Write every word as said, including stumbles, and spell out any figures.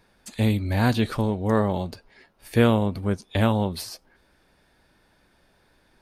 A magical world filled with elves.